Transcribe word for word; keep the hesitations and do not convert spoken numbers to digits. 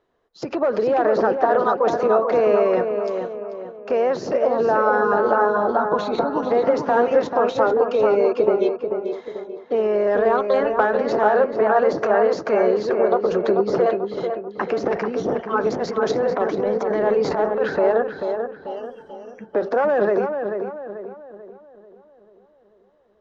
Sí que voldria ressaltar una qüestió que, que és la, la, la posició d'un dret tan responsable que, que tenim. Eh, realment, Pablo Isart ve a les clares que ells bueno, pues, utilitzen aquesta crisi, aquesta situació de patiment generalitzat per fer, per treure rèdit.